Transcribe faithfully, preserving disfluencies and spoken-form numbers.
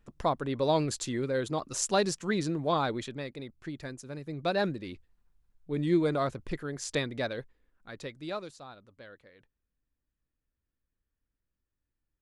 The property belongs to you. There is not the slightest reason why we should make any pretense of anything but enmity. When you and Arthur Pickering stand together, I take the other side of the barricade.